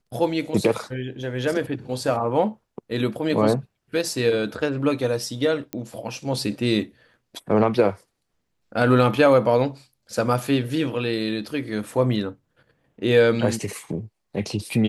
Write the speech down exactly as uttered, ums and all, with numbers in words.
Premier C'est concert, quatre. j'avais j'avais jamais fait de concert avant. Et le premier concert Ouais, que j'ai fait, c'est euh, treize blocs à la Cigale, où franchement, c'était à Olympia. à l'Olympia, ouais, pardon. Ça m'a fait vivre les, les trucs euh, fois mille. Et, Ah, euh, c'était fou. Avec les fumées